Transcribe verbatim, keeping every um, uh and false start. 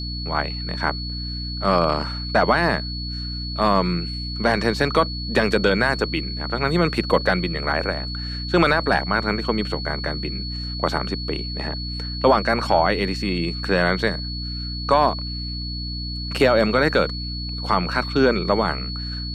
ไว้นะครับเอ่อแต่ว่าเอ่อแวนเทนเซนต์ก็ยังจะเดินหน้าจะบินนะครับทั้งที่มันผิดกฎการบินอย่างร้ายแรงซึ่งมันน่าแปลกมากทั้งที่เขามีประสบการณ์การบินกว่าสามสิบปีนะฮะระหว่างการขอ เอ ที ซี clearance เนี่ยก็ เค แอล เอ็ม ก็ได้เกิดความคลาดเคลื่อนระหว่าง